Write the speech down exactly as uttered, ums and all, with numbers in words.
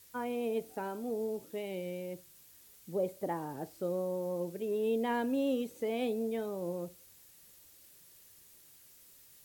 a esa mujer, vuestra sobrina, mi señor.